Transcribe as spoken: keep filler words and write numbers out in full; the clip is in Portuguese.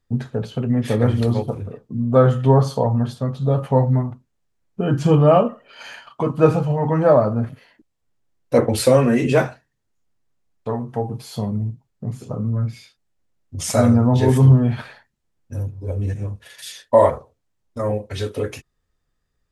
Muito, quero experimentar Fica das muito duas, bom. das duas formas, tanto da forma tradicional quanto dessa forma congelada. Tá com sono aí já? Tô um pouco de sono, cansado, mas ainda Sabe, não dia vou foi. dormir. Não, dormir não. Ó, então, eu já tô aqui.